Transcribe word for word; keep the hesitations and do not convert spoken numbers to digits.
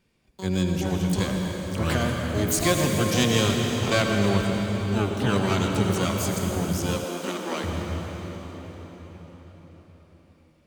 and then Georgia Tech. Okay. We had scheduled Virginia, but after North Carolina took us out sixty-four to zip.